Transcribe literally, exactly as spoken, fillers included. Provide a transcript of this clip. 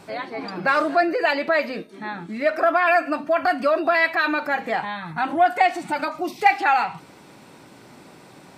दारू बंदी झाली पाहिजे. लेकरं बाळ पोटात घेऊन बाया काम करत्या आणि रोज त्याची सगळं कुस्त्या खेळा.